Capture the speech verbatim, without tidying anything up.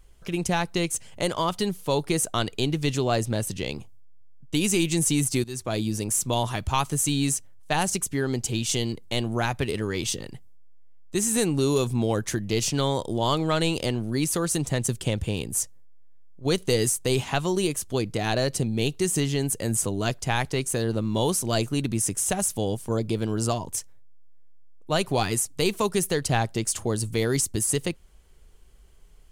marketing tactics and often focus on individualized messaging. These agencies do this by using small hypotheses, fast experimentation, and rapid iteration. This is in lieu of more traditional, long-running, and resource-intensive campaigns. With this, they heavily exploit data to make decisions and select tactics that are the most likely to be successful for a given result. Likewise, they focus their tactics towards very specific